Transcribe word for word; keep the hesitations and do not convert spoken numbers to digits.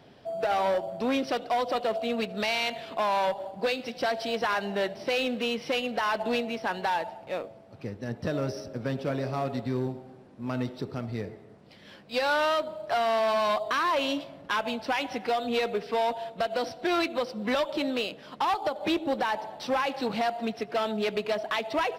Uh, doing sort, all sorts of things with men, or going to churches and uh, saying this, saying that, doing this and that. Yeah. Okay, then tell us eventually, how did you manage to come here? Yeah, uh, I have been trying to come here before, but the Spirit was blocking me. All the people that tried to help me to come here, because I tried